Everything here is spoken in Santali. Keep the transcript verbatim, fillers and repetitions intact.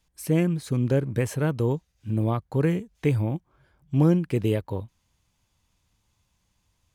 ᱥᱭᱟᱢ ᱥᱩᱱᱫᱚᱨ ᱵᱮᱥᱨᱟ ᱫᱚ ᱱᱚᱣᱟ ᱠᱚᱨᱮ ᱛᱮᱦᱚᱸ ᱢᱟᱹᱱ ᱠᱮᱫᱮᱭᱟᱠᱚ ᱾